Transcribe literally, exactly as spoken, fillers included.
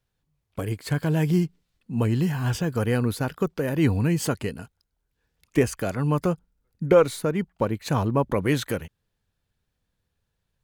परीक्षाका लागि मैले आशा गरेअनुसारको तयारी हुनै सकेन, त्यसकारण म त डरसरि परीक्षा हलमा प्रवेश गरेँ।